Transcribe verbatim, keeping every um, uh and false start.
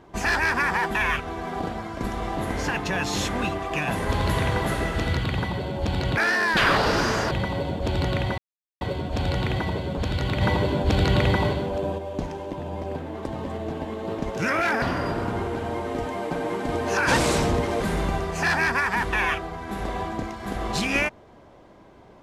Such a sweet girl.